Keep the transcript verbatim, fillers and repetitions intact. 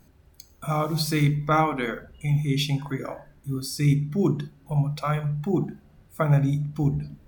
How to say powder in Haitian Creole? You will say poud. One more time, poud. Finally, poud.